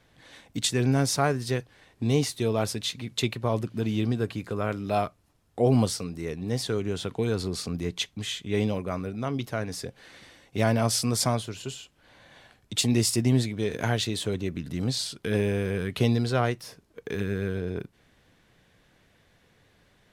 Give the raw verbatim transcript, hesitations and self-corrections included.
İçlerinden sadece ne istiyorlarsa çekip, çekip aldıkları yirmi dakikalarla olmasın diye, ne söylüyorsak o yazılsın diye çıkmış yayın organlarından bir tanesi. Yani aslında sansürsüz, içinde istediğimiz gibi her şeyi söyleyebildiğimiz, e, kendimize ait e,